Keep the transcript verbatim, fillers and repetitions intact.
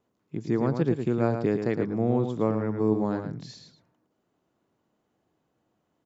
If they wanted to kill us, they attacked the most vulnerable ones.